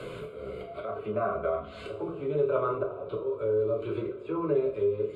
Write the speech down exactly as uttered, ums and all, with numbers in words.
raffinata, come ci viene tramandato, eh, l'amplificazione è